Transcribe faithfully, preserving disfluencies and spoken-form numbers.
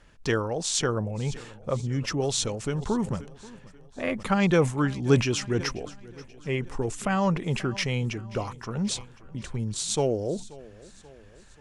Daryl's ceremony of mutual self-improvement, a kind of religious ritual, a profound interchange of doctrines between soul